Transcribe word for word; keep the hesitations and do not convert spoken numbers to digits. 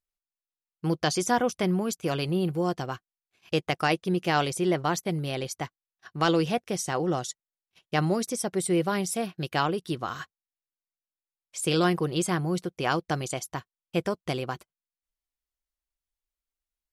Mutta sisarusten muisti oli niin vuotava, että kaikki mikä oli sille vastenmielistä, valui hetkessä ulos, ja muistissa pysyi vain se, mikä oli kivaa. Silloin kun isä muistutti auttamisesta, he tottelivat.